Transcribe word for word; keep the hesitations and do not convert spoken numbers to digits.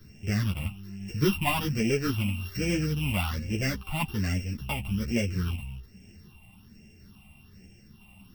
Gamma. This model delivers an exhilarating ride without compromising ultimate luxury.